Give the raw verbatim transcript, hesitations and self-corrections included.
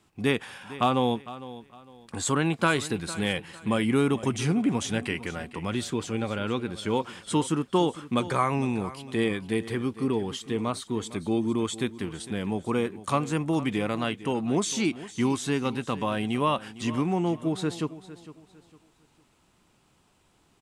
で、あのそれに対してですね、まあいろいろこう準備もしなきゃいけないと、まあリスクを背負いながらやるわけですよ。そうすると、まあガウンを着て、で手袋をして、マスクをして、ゴーグルをしてっていうですね、もうこれ完全防備でやらないと、もし陽性が出た場合には自分も濃厚接触